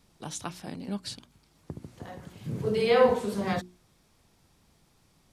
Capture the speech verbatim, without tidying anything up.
straffhöjningen också. Och det är också så här